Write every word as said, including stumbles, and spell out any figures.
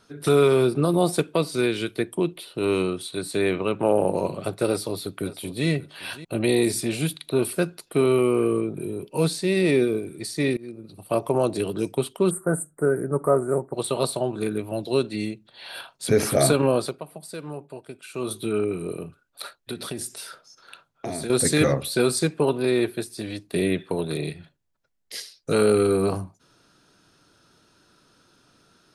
Euh, non, non, c'est pas, c'est, je t'écoute. Euh, c'est, c'est vraiment intéressant ce que tu dis, mais c'est juste le fait que euh, aussi, euh, ici, enfin, comment dire, le couscous reste une occasion pour se rassembler les vendredis. C'est C'est pas ça. forcément, c'est pas forcément pour quelque chose de, de triste. C'est Ah, aussi, d'accord. c'est aussi pour des festivités, pour des, euh,